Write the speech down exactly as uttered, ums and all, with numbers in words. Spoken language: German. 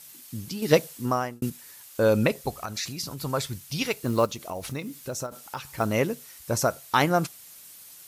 direkt mein äh, MacBook anschließen und zum Beispiel direkt in Logic aufnehmen. Das hat acht Kanäle. Das hat einwandfrei